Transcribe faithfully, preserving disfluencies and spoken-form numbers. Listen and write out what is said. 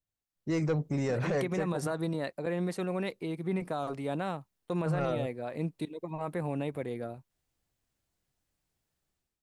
ये एकदम क्लियर है इनके बिना एग्जैक्ट। मजा भी नहीं आए, अगर इनमें से उन लोगों ने एक भी निकाल दिया ना तो मजा नहीं हाँ आएगा, इन तीनों को वहां पे होना ही पड़ेगा।